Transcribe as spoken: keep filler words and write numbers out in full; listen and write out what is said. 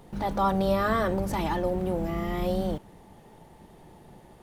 แต่ตอนเนี้ยมึงใส่อารมณ์อยู่ไง